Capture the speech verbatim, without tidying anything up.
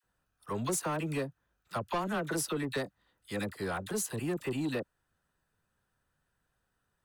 ரொம்ப சாரிங்க, தப்பான அட்ரஸ் சொல்லிட்டேன். எனக்கு அட்ரஸ் சரியா தெரியல.